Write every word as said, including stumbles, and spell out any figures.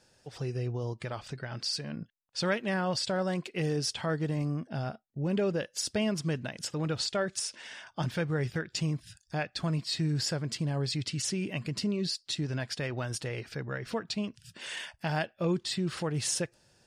hopefully they will get off the ground soon. So right now, Starlink is targeting a window that spans midnight. So the window starts on February thirteenth at twenty-two seventeen hours U T C and continues to the next day, Wednesday, February fourteenth at oh two forty-six